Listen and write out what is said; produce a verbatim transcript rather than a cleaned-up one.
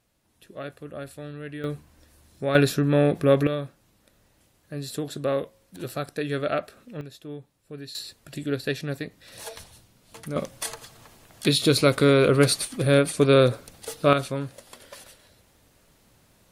to iPod, iPhone radio, wireless remote, blah blah, and just talks about the fact that you have an app on the store for this particular station. I think no, it's just like a, a rest for the iPhone.